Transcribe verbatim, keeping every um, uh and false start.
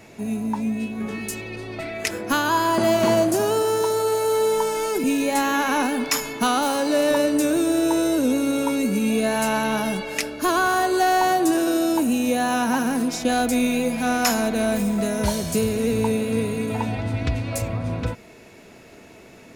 Hallelujah, hallelujah, hallelujah shall be heard on the day.